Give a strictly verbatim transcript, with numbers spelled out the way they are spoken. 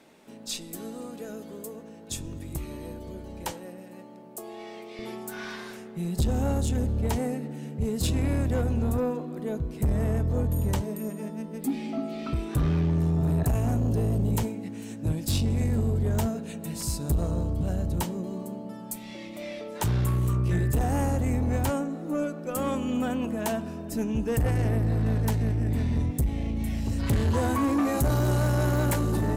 지우려고 준비해볼게. 잊어줄게, 잊으려 노력해볼게. 왜 안 되니 널 지우려 애써봐도 기다리면 올 것만 같은데. 일 년이면